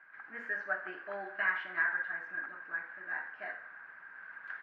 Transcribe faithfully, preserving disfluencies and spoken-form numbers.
This is what the old-fashioned advertisement looked like for that kit.